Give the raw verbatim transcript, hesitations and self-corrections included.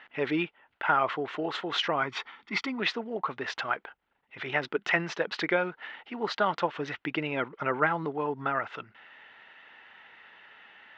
Heavy, powerful, forceful strides distinguish the walk of this type. If he has but ten steps to go, he will start off as if beginning a, an around-the-world marathon.